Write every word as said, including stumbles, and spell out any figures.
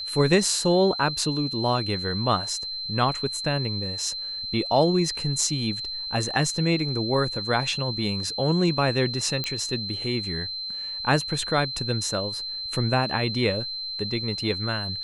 For this sole absolute lawgiver must, notwithstanding this, be always conceived as estimating the worth of rational beings only by their disinterested behavior, as prescribed to themselves from that idea, the dignity of man,